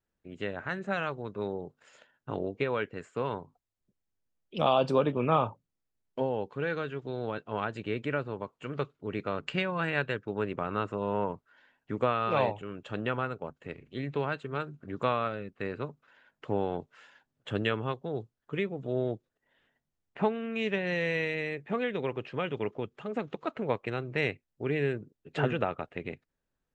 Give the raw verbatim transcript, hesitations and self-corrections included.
이제 한 살하고도 한 오 개월 됐어. 아, 아직 어리구나. 어, 그래가지고, 아- 어, 아직 애기라서 막 좀 더 우리가 케어해야 될 부분이 많아서 육아에 어, 좀 전념하는 것 같아. 일도 하지만 육아에 대해서 더 전념하고, 그리고 뭐, 평일에, 평일도 그렇고 주말도 그렇고 항상 똑같은 것 같긴 한데, 우리는 자주 응. 나가, 되게.